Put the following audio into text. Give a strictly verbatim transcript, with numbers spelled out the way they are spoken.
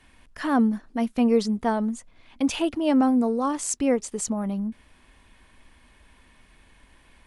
Come, my fingers and thumbs, and take me among the lost spirits this morning.